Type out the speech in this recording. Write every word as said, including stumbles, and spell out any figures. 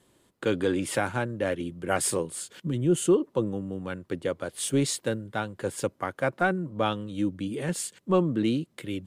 kegelisahan dari Brussels menyusul pengumuman pejabat Swiss tentang kesepakatan Bank U B S membeli kredit